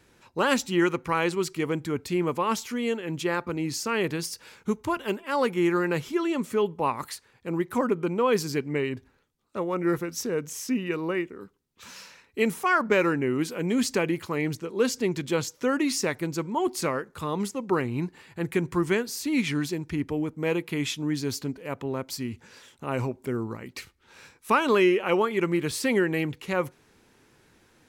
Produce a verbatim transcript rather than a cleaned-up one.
Last year, the prize was given to a team of Austrian and Japanese scientists who put an alligator in a helium-filled box and recorded the noises it made. I wonder if it said, "See you later." In far better news, a new study claims that listening to just thirty seconds of Mozart calms the brain and can prevent seizures in people with medication-resistant epilepsy. I hope they're right. Finally, I want you to meet a singer named Kev